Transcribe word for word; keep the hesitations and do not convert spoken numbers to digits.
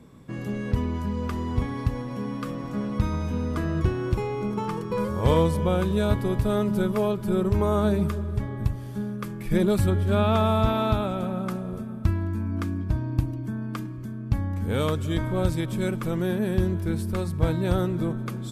Ho sbagliato tante volte ormai, che lo so già, che oggi quasi certamente sto sbagliando